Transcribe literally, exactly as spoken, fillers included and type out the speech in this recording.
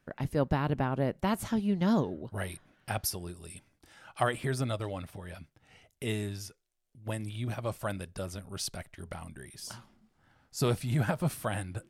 I feel bad about it. That's how you know. Right. Absolutely. All right. Here's another one for you is when you have a friend that doesn't respect your boundaries. Oh. So if you have a friend